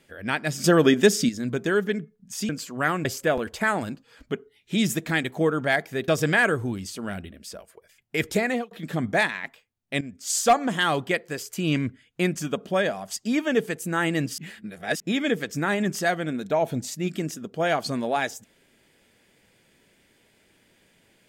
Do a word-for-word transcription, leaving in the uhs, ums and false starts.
Not necessarily this season, but there have been seasons surrounded by stellar talent, but he's the kind of quarterback that doesn't matter who he's surrounding himself with. If Tannehill can come back and somehow get this team into the playoffs, even if it's nine and even if it's nine and seven and the Dolphins sneak into the playoffs on the last